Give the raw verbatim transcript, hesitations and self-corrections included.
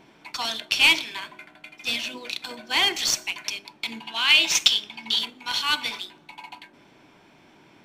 called Kerala, they ruled a well-respected and wise king named Mahabali.